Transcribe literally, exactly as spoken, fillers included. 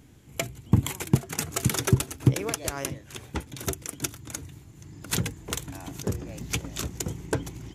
Vậy quá trời.